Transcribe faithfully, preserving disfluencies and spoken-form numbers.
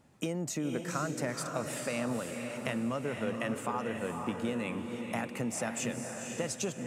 into the context of family and motherhood and fatherhood beginning at conception. That's just